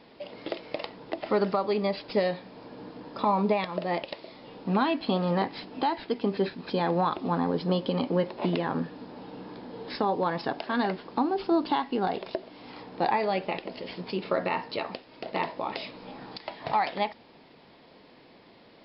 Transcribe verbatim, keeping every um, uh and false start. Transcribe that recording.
for the bubbliness to calm down, but in my opinion, that's that's the consistency I want when I was making it with the um, salt water stuff. Kind of almost a little taffy-like, but I like that consistency for a bath gel, bath wash. All right, next.